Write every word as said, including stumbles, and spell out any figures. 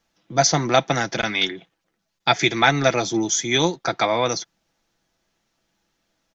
Va semblar penetrar en ell, afirmant la resolució que acabava d'assumir.